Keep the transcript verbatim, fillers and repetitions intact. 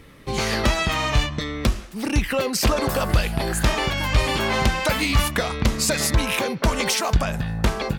V rychlém sledu kapek ta dívka se smíchem po nich šlape.